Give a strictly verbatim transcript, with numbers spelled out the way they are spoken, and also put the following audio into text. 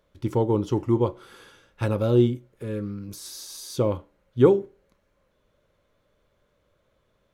de foregående to klubber, han har været i. Øhm, så jo,